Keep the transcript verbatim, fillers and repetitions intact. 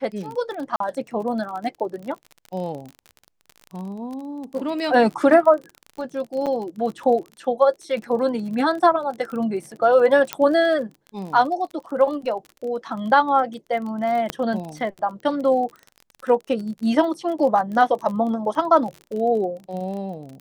제 음. 친구들은 다 아직 결혼을 안 했거든요. 어. 아, 그러면 네, 그래가지고 뭐 저 저같이 결혼을 이미 한 사람한테 그런 게 있을까요? 왜냐면 저는 어. 아무것도 그런 게 없고 당당하기 때문에 저는 어. 제 남편도 그렇게 이, 이성 친구 만나서 밥 먹는 거 상관없고 어.